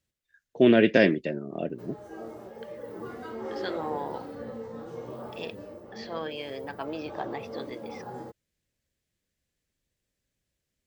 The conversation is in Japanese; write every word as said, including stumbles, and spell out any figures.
こうなりたいみたいなのがあるの？その、え、そういうなんか身近な人でですか？